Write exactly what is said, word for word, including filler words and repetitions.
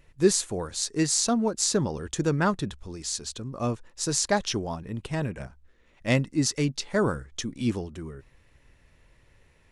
This force is somewhat similar to the mounted police system of Saskatchewan in Canada, and is a terror to evildoers.